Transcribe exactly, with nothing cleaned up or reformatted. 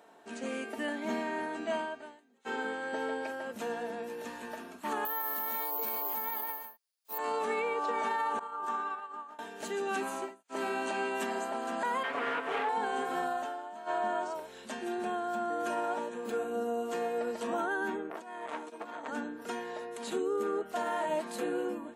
Take the hand of another, hand in hand, we'll reach around the world to our sisters and brothers. Love grows one by one, two by two.